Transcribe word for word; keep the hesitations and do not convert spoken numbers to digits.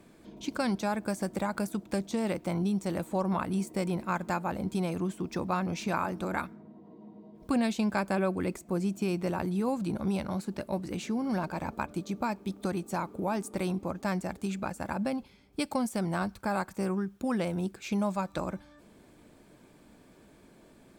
și că încearcă să treacă sub tăcere tendințele formaliste din arta Valentinei Rusu Ciobanu și a altora. Până și în catalogul expoziției de la Liov din o mie nouă sute optzeci și unu, la care a participat pictorița cu alți trei importanți artiști basarabeni, e consemnat caracterul polemic și novator